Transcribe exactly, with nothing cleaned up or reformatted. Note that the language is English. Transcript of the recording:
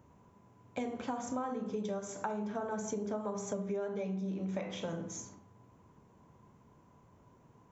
And plasma leakages are in turn a symptom of severe dengue infections.